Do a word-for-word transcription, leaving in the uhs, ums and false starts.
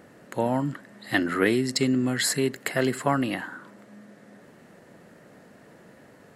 Born and raised in Merced, California.